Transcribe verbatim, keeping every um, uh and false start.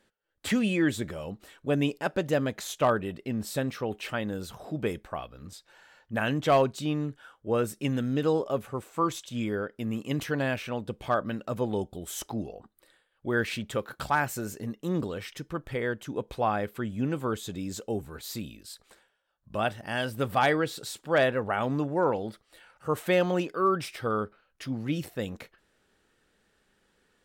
Two years ago, when the epidemic started in central China's Hubei province, Nan Zhaojin was in the middle of her first year in the international department of a local school, where she took classes in English to prepare to apply for universities overseas. But as the virus spread around the world, her family urged her to rethink